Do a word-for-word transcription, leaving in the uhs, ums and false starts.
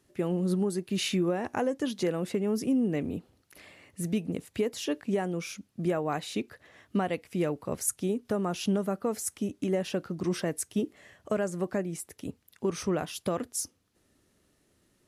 Czerpią z muzyki siłę, ale też dzielą się nią z innymi. Zbigniew Pietrzyk, Janusz Białasik, Marek Fijałkowski, Tomasz Nowakowski i Leszek Gruszecki oraz wokalistki Urszula Sztorc,